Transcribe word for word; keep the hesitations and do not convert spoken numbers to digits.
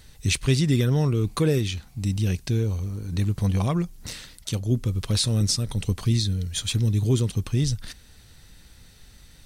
Et je préside également le collège des directeurs euh, développement durable, qui regroupe à peu près cent vingt-cinq entreprises, essentiellement des grosses entreprises.